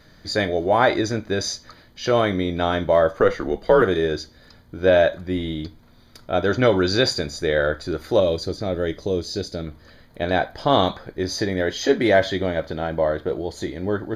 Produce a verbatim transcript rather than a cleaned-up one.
You're saying, well, why isn't this showing me nine bar of pressure? Well, part of it is that the uh, there's no resistance there to the flow, so it's not a very closed system. And that pump is sitting there. It should be actually going up to nine bars, but we'll see. And we're, we're